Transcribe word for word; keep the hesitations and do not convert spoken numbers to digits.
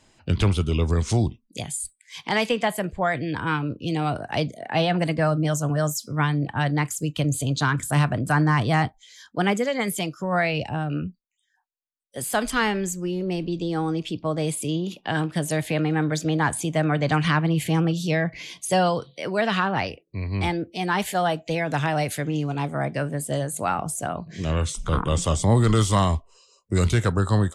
in terms of delivering food. Yes. And I think that's important. Um, you know, I I am going to go Meals on Wheels run uh, next week in Saint John because I haven't done that yet. When I did it in Saint Croix, um, sometimes we may be the only people they see because um, their family members may not see them or they don't have any family here. So we're the highlight. Mm-hmm. And and I feel like they are the highlight for me whenever I go visit as well. So no, that's, that, um, that's awesome. We're going to uh, we're gonna take a break when we